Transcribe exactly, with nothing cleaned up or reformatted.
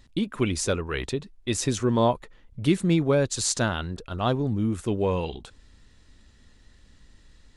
Equally celebrated is his remark, "Give me where to stand and I will move the world."